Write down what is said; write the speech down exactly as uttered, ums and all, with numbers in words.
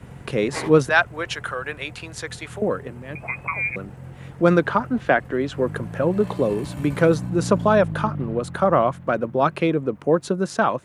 case was that which occurred in eighteen sixty-four in Manchester, when the cotton factories were compelled to close because the supply of cotton was cut off by the blockade of the ports of the South